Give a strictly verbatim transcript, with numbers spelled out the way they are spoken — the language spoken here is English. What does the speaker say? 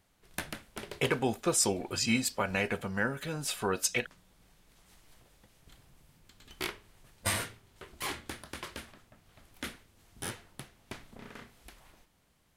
Edible thistle is used by Native Americans for its ed-